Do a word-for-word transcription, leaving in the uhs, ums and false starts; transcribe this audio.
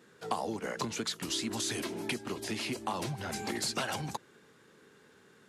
Ahora con su exclusivo serum que protege aún antes para un...